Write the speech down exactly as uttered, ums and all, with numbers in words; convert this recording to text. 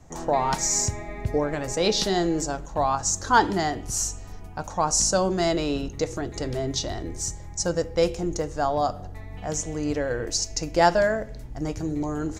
across organizations, across continents, across so many different dimensions, so that they can develop as leaders together and they can learn